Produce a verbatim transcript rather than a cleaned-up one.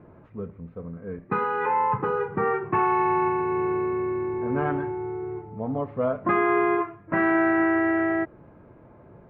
slid from seven to eight. And then one more fret.